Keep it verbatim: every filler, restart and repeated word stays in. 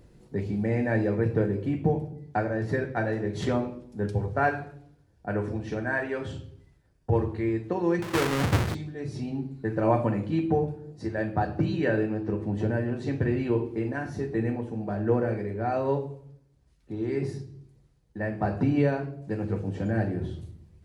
de Jimena y el resto del equipo, agradecer a la dirección del portal, a los funcionarios, porque todo esto no es posible sin el trabajo en equipo, sin la empatía de nuestros funcionarios. Yo siempre digo, en A C E tenemos un valor agregado que es la empatía de nuestros funcionarios.